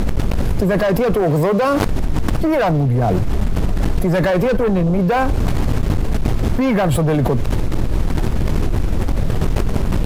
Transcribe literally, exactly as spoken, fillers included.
Τη δεκαετία του ογδόντα πήραν Μουντιάλ. Τη δεκαετία του ενενήντα πήγαν στον τελικό